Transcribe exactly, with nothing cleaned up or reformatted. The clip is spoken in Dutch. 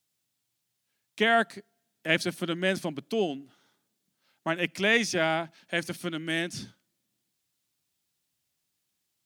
Kerk heeft een fundament van beton, maar een ecclesia heeft een fundament